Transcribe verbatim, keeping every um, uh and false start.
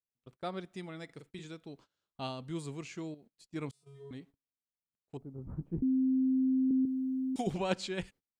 пред камерите, има ли някакъв пич, дето а, бил завършил, цитирам стадиони, каквото и да значи. Обаче